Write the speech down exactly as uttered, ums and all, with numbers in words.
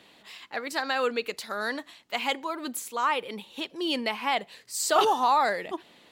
Every time I would make a turn, the headboard would slide and hit me in the head so hard.